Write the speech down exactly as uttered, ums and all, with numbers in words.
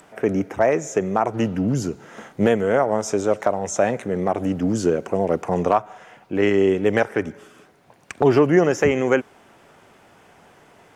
mercredi treize, c'est mardi douze, même heure, hein, seize heures quarante-cinq, mais mardi douze, et après on reprendra les, les mercredis. Aujourd'hui, on essaye une nouvelle